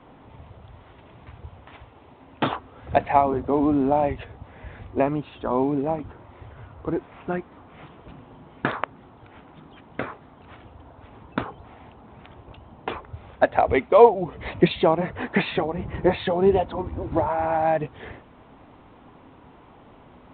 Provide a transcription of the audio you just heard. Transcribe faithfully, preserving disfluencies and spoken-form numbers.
That's how it goes like. Let me show like. Put it like. That's how it go. Cause shorty, cause shorty, cause shorty, that's what we ride.